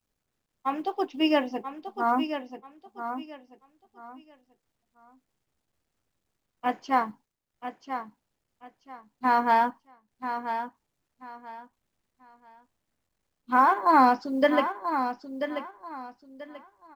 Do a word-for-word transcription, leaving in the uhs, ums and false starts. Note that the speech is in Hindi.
हम तो कुछ भी कर सकते हम तो कुछ हाँ भी कर सकते हम तो कुछ हाँ भी कर सकते हम तो कुछ हाँ भी कर सकते हाँ। अच्छा अच्छा अच्छा हाँ हाँ हाँ हाँ हाँ हाँ हाँ हाँ हाँ हाँ सुंदर लग हाँ सुंदर लग हाँ सुंदर लग